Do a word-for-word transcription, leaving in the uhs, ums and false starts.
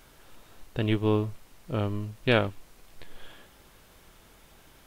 then you will um, yeah